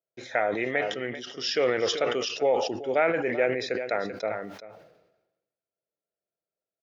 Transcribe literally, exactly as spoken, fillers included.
radicali mettono in discussione lo status quo culturale degli anni settanta.